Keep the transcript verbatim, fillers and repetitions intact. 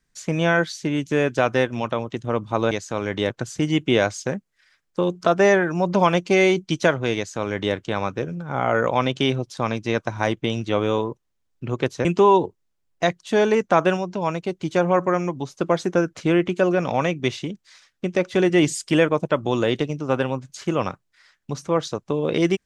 Senior সিরিজে যাদের মোটামুটি ধরো ভালো গেছে অলরেডি একটা সিজিপি আছে, তো তাদের মধ্যে অনেকেই টিচার হয়ে গেছে অলরেডি আর কি আমাদের। আর অনেকেই হচ্ছে অনেক জায়গাতে হাই পেইং জবেও ঢুকেছে, কিন্তু অ্যাকচুয়ালি তাদের মধ্যে অনেকে টিচার হওয়ার পর আমরা বুঝতে পারছি তাদের থিওরিটিক্যাল জ্ঞান অনেক বেশি, কিন্তু অ্যাকচুয়ালি যে স্কিলের কথাটা বললে এটা কিন্তু তাদের মধ্যে ছিল না। বুঝতে পারছো তো? এই দিক